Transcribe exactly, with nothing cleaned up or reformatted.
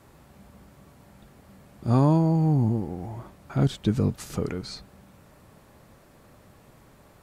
Oh, how to develop photos.